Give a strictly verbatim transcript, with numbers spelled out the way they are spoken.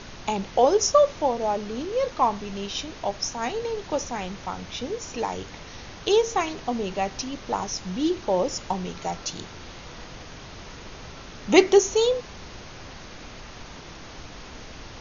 and also for our linear combination of sine and cosine functions like a sine omega t plus b cos omega t. With the same